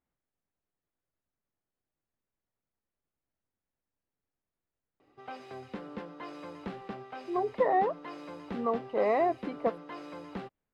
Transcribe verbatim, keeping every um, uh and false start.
Não quer. Não quer, fica